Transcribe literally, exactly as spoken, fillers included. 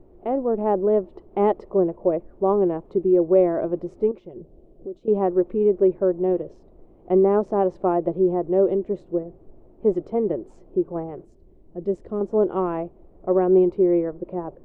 Edward had lived at Glennaquoich long enough to be aware of a distinction which he had repeatedly heard noticed, and now satisfied that he had no interest with his attendants, he glanced a disconsolate eye around the interior of the cabin.